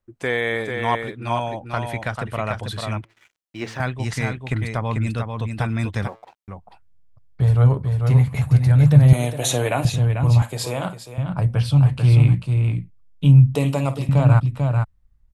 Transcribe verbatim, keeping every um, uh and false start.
te, no, apli- no no calificaste para la calificaste para la... posición. Y es algo Y es que, algo que me que, estaba que me volviendo estaba volviendo totalmente totalmente loco. Pero Pero tienes, es cuestión de tienes, es cuestión de tener tener perseverancia, por perseverancia, más que por más sea. que sea. Hay Hay personas personas que que intentan intentan aplicar a aplicar a